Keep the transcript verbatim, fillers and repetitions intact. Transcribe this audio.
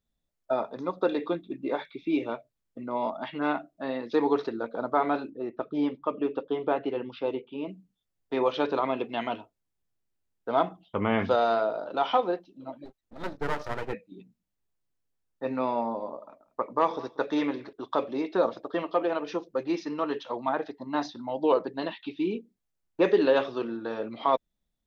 آه، النقطة اللي كنت بدي أحكي فيها إنه إحنا آه، زي ما قلت لك أنا بعمل آه، تقييم قبلي وتقييم بعدي للمشاركين في ورشات العمل اللي بنعملها. تمام. تمام. فلاحظت إنه عملت دراسة على قدي يعني. إنه باخذ التقييم القبلي. تعرف التقييم القبلي أنا بشوف بقيس النولج أو معرفة الناس في الموضوع اللي بدنا نحكي فيه قبل لا ياخذوا المحاضرة.